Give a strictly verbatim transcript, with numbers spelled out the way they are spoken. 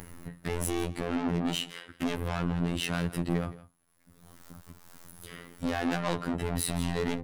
B'si görülmemiş bir varlığını işaret ediyor. Yerli halkın temsilcileri